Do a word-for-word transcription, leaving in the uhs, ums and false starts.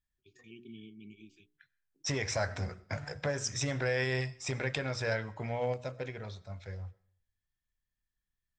Esto es lo que me, me nos dice. Sí, exacto. Pues siempre, siempre que no sea algo como tan peligroso, tan feo.